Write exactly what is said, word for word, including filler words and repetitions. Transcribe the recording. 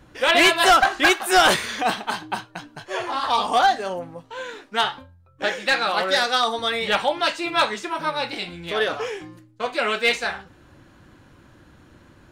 いつもいつもアホやでほんまなだから俺あかんほんまにいやほんまチームワーク一番考えてへん人間やそれよさっきの露呈したら